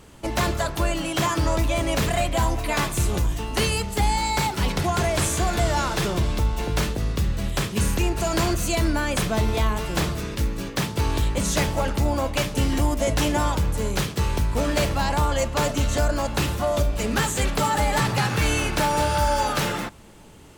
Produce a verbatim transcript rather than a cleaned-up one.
Intanto a quelli là non gliene frega un cazzo di te, ma il cuore è sollevato, l'istinto non si è mai sbagliato. E c'è qualcuno che ti illude di notte con le parole, poi di giorno ti fotte. Ma se il cuore l'ha capito,